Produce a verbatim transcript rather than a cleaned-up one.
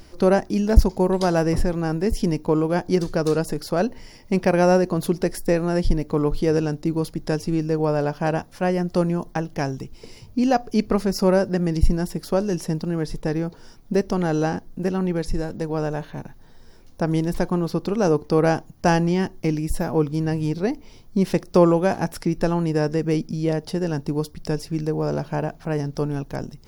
Doctora Hilda Socorro Valadez Hernández, ginecóloga y educadora sexual, encargada de consulta externa de ginecología del antiguo Hospital Civil de Guadalajara, Fray Antonio Alcalde, y, la, y profesora de medicina sexual del Centro Universitario de Tonalá de la Universidad de Guadalajara. También está con nosotros la doctora Tania Elisa Holguín Aguirre, infectóloga adscrita a la unidad de V I H del antiguo Hospital Civil de Guadalajara, Fray Antonio Alcalde.